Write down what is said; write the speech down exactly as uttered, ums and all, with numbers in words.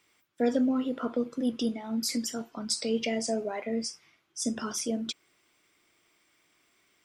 Furthermore, he publicly denounced himself on stage as a writers' symposium too.